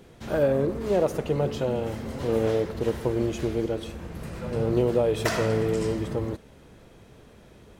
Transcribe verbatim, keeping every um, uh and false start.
Nieraz takie mecze, które powinniśmy wygrać, nie udaje się tutaj gdzieś tam